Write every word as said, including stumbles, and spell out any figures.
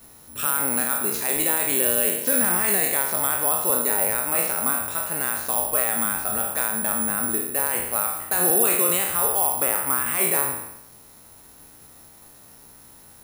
พังนะครับหรือใช้ไม่ได้ไปเลยซึ่งทำให้นาฬิกาสมาร์ทวอทช์ส่วนใหญ่ครับไม่สามารถพัฒนาซอฟต์แวร์มาสำหรับการดำน้ำลึกได้ครับแต่หัวเว่ยตัวนี้เขาออกแบบมาให้ดำ